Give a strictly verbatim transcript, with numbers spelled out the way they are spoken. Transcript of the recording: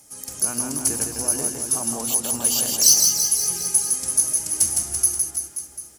कानून के रखवाले खामोश तमाशाई।